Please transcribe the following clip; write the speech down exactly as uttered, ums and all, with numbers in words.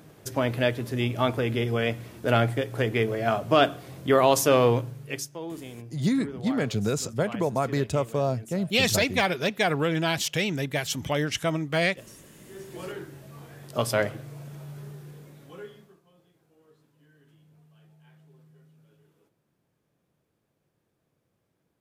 point connected to the Enclave gateway, then Enclave gateway out. But you're also exposing. You you mentioned this. Vanderbilt might be a tough uh, game. Yes, they've got it. They've got a really nice team. They've got some players coming back. Yes. What are, oh, sorry. What are you proposing for security, like actual encryption measures?